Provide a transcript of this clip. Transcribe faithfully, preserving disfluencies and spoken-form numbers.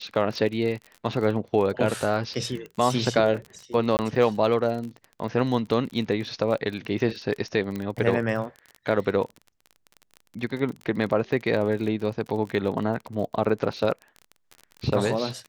sacar una serie, vamos a sacar un juego de cartas, Uf, sí, vamos sí, a sacar, sí, sí. cuando anunciaron Valorant, anunciaron un montón y entre ellos estaba el que dices este M M O, pero... El M M O. Claro, pero yo creo que, que me parece que haber leído hace poco que lo van a como a retrasar, ¿sabes? No jodas.